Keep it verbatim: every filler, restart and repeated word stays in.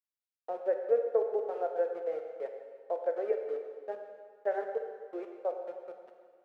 Els actors que ocupen la presidència o que no hi afecten seran substituïts pels seus substituts.